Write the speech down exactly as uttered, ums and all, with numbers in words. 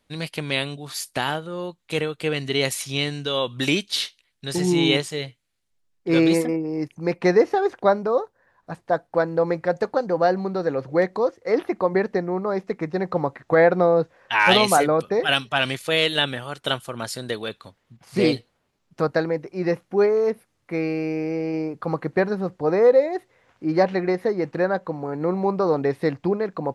Animes que me han gustado, creo que vendría siendo Bleach. No sé si Uh, ese. ¿Lo has visto? eh, me quedé, ¿sabes cuándo? Hasta cuando me encantó cuando va al mundo de los huecos. Él se convierte en uno, este que tiene como que cuernos, Ah, todo ese p- malote. para, para mí fue la mejor transformación de hueco de Sí, él. totalmente. Y después que como que pierde sus poderes y ya regresa y entrena como en un mundo donde es el túnel como